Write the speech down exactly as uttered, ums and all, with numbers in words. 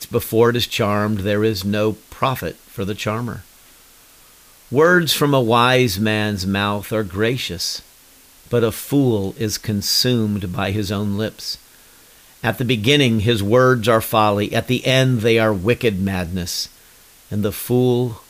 before it is charmed, there is no profit for the charmer. Words from a wise man's mouth are gracious, but a fool is consumed by his own lips. At the beginning his words are folly, at the end they are wicked madness, and the fool